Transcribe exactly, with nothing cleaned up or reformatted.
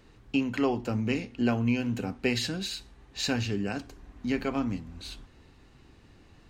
Inclou també la unió entre peces, segellat i acabaments.